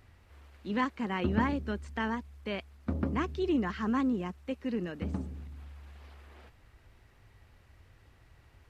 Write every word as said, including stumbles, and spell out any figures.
岩から岩へと伝わってなきりの浜にやってくるのです。